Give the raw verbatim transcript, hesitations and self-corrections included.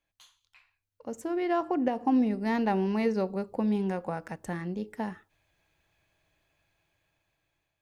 Osuubira okuddako mu Uganda mu mwezi ogw'ekkumi nga gwakatandika?